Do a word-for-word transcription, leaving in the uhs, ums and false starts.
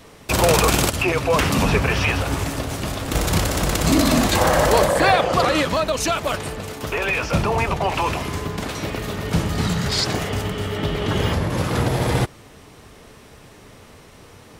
Condor, que reforços você precisa? Você por aí, manda o Shepard! Beleza, estão indo com tudo.